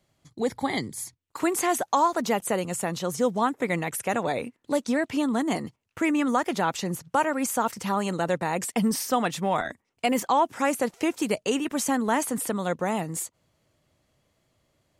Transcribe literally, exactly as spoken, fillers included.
with Quince. Quince has all the jet-setting essentials you'll want for your next getaway, like European linen, premium luggage options, buttery soft Italian leather bags, and so much more. And is all priced at fifty to eighty percent less than similar brands.